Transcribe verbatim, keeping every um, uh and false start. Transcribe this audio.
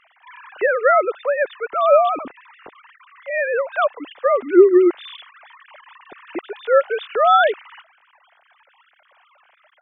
Get around the plants with our autumn. And it'll help them grow new roots. Keep the surface dry.